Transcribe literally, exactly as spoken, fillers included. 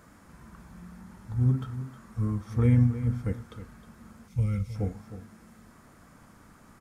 Good uh, flame effect. Fire four.